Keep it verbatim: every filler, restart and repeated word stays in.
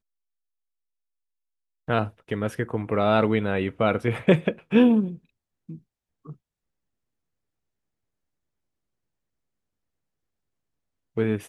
Ah, ¿qué más que compró a Darwin ahí, parce? Pues